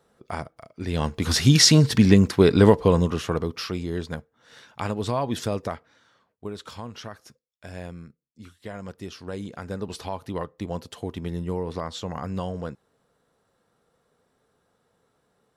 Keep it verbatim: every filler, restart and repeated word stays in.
uh, Leon, because he seems to be linked with Liverpool and others for about three years now. And it was always felt that with his contract, um, you could get him at this rate. And then there was talk they, were, they wanted thirty million euros last summer, and no one went.